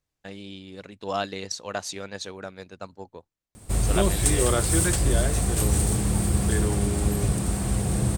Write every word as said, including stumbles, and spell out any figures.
Hay rituales, oraciones seguramente tampoco. No, sí, Solamente oraciones sí hay, pero, pero